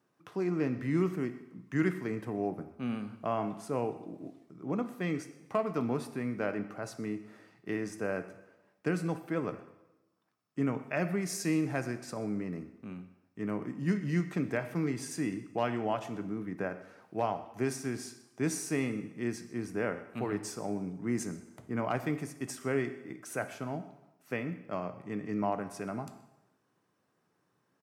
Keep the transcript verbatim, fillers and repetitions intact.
completely and beautifully, beautifully interwoven. Mm. Um, so one of the things, probably the most thing that impressed me is that there's no filler. You know, every scene has its own meaning. Mm. You know, you, you can definitely see while you're watching the movie that, wow, this is this scene is is there for mm-hmm. its own reason. You know, I think it's it's very exceptional thing uh, in in modern cinema.